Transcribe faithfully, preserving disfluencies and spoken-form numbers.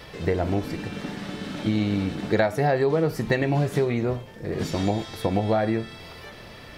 de la música. Y gracias a Dios, bueno, sí tenemos ese oído, eh, somos, somos varios.